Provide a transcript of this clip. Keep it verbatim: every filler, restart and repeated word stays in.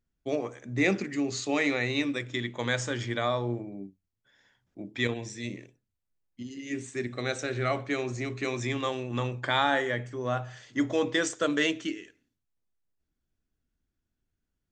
Bom, dentro de um sonho ainda que ele começa a girar o, o peãozinho. Isso, ele começa a girar o peãozinho, o peãozinho não, não cai, aquilo lá. E o contexto também que